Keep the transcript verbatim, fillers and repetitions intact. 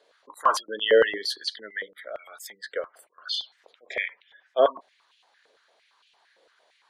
quantum linearity is, is going to make uh, things go for us. Okay. Um,